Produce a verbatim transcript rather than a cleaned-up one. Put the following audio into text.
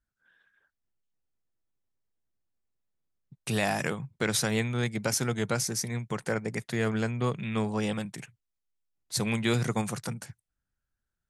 Claro, pero sabiendo de que pase lo que pase, sin importar de qué estoy hablando, no voy a mentir. Según yo, es reconfortante.